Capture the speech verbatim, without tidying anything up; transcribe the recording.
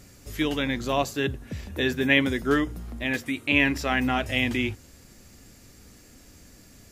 Fueled and Exhausted is the name of the group, and it's the and sign, not Andy.